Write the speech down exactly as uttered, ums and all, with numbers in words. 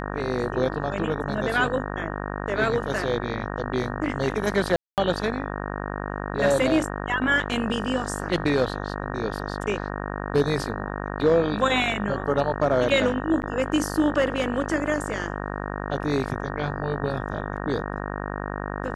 Eh, voy a tomar tu Buenísimo, te va a recomendación gustar, te va a en esta gustar. serie también. ¿Me dijiste que se llama la serie? La La, serie la, se llama Envidiosa. Envidiosas, Envidiosas. Sí. Buenísimo. Yo l- Bueno, nos programo para Miguel, verla. un gusto. Vestí súper bien. Muchas gracias. A ti, que tengas muy buenas tardes. Cuídate.